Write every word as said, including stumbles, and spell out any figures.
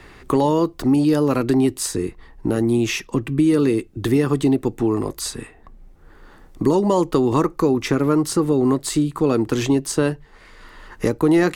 Claude míjel radnici, na níž odbíjely dvě hodiny po půlnoci. Bloumal tou horkou červencovou nocí kolem tržnice jako nějaký